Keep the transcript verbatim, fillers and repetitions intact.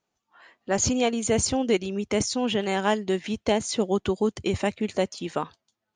La signalisation des limitations générales de vitesse sur autoroute est facultative.